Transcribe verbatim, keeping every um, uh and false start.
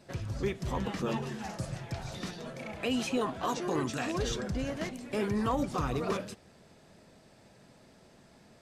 Republican ate him up on that. Bush did it. And nobody went.